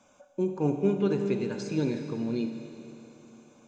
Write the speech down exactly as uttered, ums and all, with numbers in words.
Un conjunto de federaciones comunistas.